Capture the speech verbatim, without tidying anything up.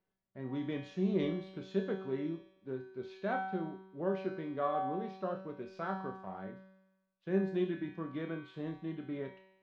And we've been seeing specifically the, the step to worshiping God really starts with a sacrifice. Sins need to be forgiven. Sins need to be